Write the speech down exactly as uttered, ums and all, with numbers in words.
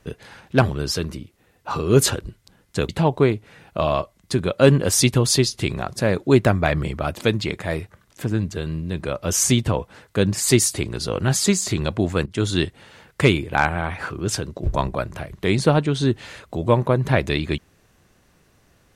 让我们的身体合成这套柜呃这个 N-acetylcysteine 啊，在胃蛋白酶把它分解开，分成那个 acetyl 跟 cysteine 的时候，那 cysteine 的部分就是可以来合成谷胱甘肽，等于说它就是谷胱甘肽的一个